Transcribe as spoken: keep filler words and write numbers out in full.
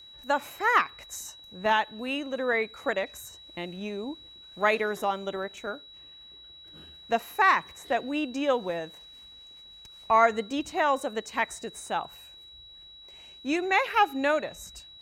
The facts that we literary critics, and you, writers on literature, the facts that we deal with are the details of the text itself. You may have noticed